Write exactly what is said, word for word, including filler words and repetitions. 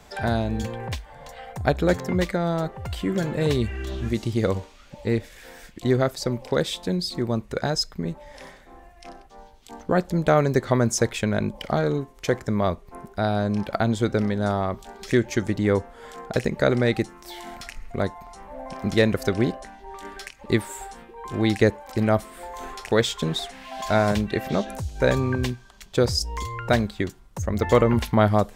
and I'd like to make a Q and A video. If you have some questions you want to ask me, write them down in the comment section and I'll check them out and answer them in a future video. I think I'll make it like at the end of the week if we get enough questions, and if not, then just thank you from the bottom of my heart